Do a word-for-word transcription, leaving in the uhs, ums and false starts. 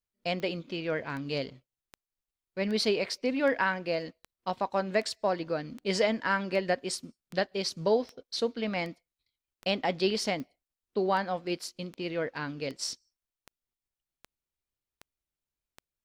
and the interior angle. When we say exterior angle of a convex polygon is an angle that is that is both supplement and adjacent to one of its interior angles.